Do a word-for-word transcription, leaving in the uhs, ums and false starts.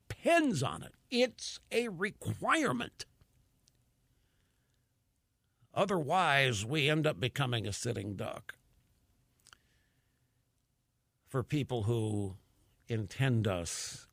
depends on it. It's a requirement. Otherwise, we end up becoming a sitting duck for people who intend us